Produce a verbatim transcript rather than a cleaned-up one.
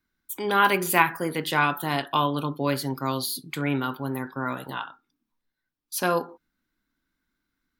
not exactly the job that all little boys and girls dream of when they're growing up. So